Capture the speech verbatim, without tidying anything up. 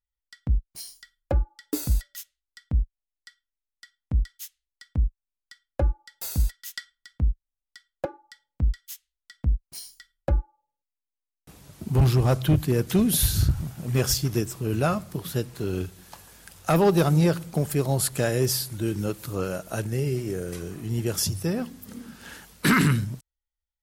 Bonjour à toutes et à tous. Merci d'être là pour cette avant-dernière conférence K S de notre année universitaire.